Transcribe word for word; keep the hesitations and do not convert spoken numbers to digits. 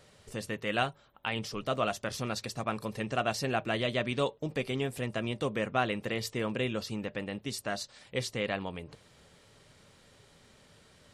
de tela, ha insultado a las personas que estaban concentradas en la playa y ha habido un pequeño enfrentamiento verbal entre este hombre y los independentistas. Este era el momento.